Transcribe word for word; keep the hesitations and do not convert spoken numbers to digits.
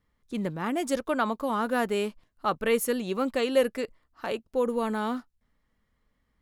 இந்த மேனேஜருக்கும் நமக்கும் ஆகாதே, அப்ரைசல் இவன் கைல இருக்கு, ஹைக் போடுவானா?